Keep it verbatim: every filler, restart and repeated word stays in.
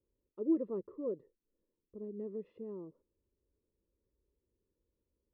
I would if I could, but I never shall.